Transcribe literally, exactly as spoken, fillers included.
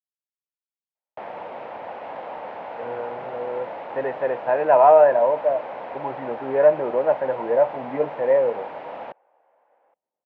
Uh, se, le, se le sale la baba de la boca como si no tuvieran neuronas, se les hubiera fundido el cerebro.